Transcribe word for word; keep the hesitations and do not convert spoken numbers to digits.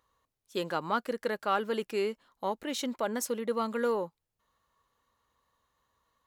எங்க அம்மாக்கு இருக்குற கால் வலிக்கு ஆபரேஷன் பண்ண சொல்லிடுவாங்களோ?